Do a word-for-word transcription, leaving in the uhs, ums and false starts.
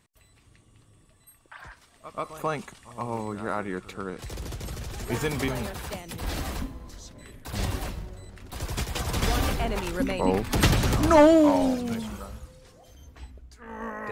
Up, Up flank. flank. Oh, oh you're out of your turret. He's in beam. One enemy remaining. Oh. No! Oh, nice.